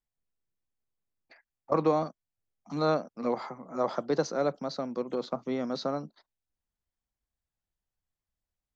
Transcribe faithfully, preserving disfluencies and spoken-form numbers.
برضو انا لو ح... لو حبيت اسالك مثلا برضو يا صاحبي، مثلا